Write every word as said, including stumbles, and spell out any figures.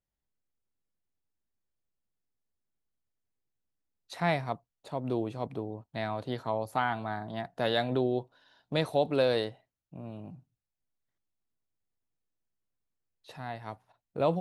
ใช่ครับชอบดูชอบดูแนวที่เขาสร้างมาเงี้ยแต่ยังดูไม่ครบเลยอืมใช่ครับแล้วผ